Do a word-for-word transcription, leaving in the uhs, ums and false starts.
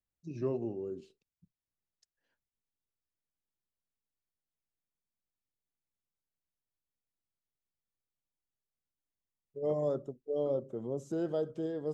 de jogo hoje. Pronto, pronto. Você vai ter,